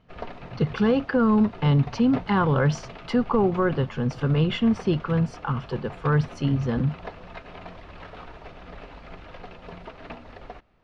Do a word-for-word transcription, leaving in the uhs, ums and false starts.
Clay Combe and Tim Ehlers took over the transformation sequence after the first season.